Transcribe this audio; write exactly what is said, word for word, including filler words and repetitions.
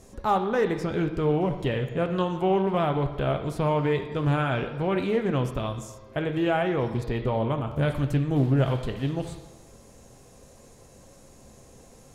Alla är liksom ute och åker. Vi har någon Volvo här borta och så har vi de här. Var är vi någonstans? Eller vi är ju obviously i Dalarna. Vi har kommit till Mora. Okej, vi måste...